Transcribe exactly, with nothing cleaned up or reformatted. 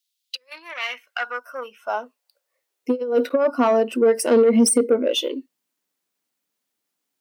During the life of a Khalifa, the Electoral College works under his supervision.